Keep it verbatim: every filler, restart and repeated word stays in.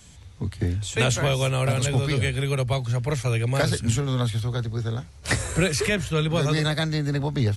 Okay. Να σου πω εγώ ένα ωραίο ανέκδοτο και γρήγορα που άκουσα πρόσφατα και μάλιστα. Μισό λεπτό να σκεφτώ κάτι που ήθελα. Σκέψου το λοιπόν. Δεν θα... να κάνει την εκπομπή.